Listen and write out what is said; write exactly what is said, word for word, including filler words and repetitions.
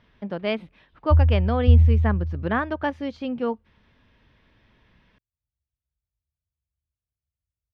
です。福岡県農林水産物ブランド化推進協